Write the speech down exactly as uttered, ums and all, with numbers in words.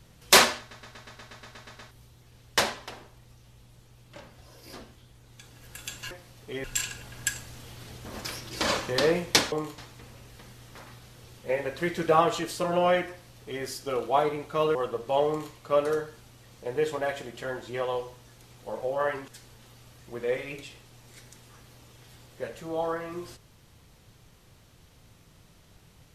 Okay, and the three two downshift solenoid is the whiting color or the bone color, and this one actually turns yellow or orange with age. Got two O-rings.